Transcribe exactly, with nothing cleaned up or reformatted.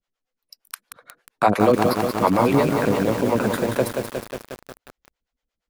Carlota Amalia terminó como regente.